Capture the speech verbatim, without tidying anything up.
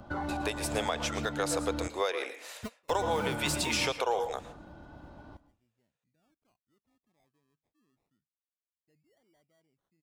Теннисный матч, мы как раз об этом говорили. Пробовали ввести счет ровно.